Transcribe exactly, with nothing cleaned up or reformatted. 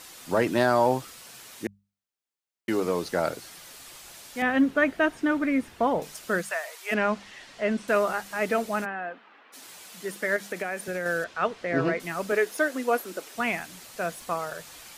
right now, you know, few of those guys. Yeah, and like that's nobody's fault per se, you know. And so I, I don't want to disparage the guys that are out there mm-hmm. right now, but it certainly wasn't the plan thus far.